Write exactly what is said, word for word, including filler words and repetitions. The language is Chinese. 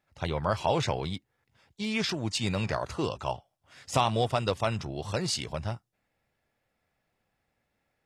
他有门好手艺，医术技能点特高，萨摩藩的藩主很喜欢他。